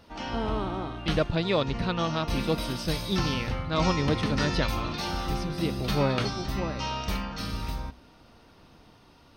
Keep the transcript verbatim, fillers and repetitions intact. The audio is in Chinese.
嗯，你的朋友，你看到他，比如说只剩一年，然后你会去跟他讲吗？你是不是也不会？不会。